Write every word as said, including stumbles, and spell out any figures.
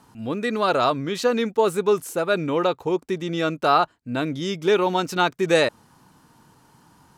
ಮುಂದಿನ್ವಾರ mission impossible seven ನೋಡಕ್ ಹೋಗ್ತಿದೀನಿ ಅಂತ ನಂಗ್ ಈಗ್ಲೇ ರೋಮಾಂಚ್ನ ಆಗ್ತಿದೆ.